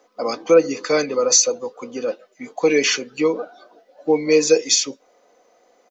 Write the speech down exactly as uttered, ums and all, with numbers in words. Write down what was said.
Abaturage kandi barasabwa kugira ibikoresho byo kumeza isuku.